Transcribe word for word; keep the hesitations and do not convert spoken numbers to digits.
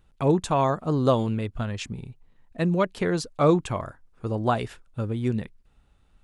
Otar alone may punish me, and what cares Otar for the life of a eunuch?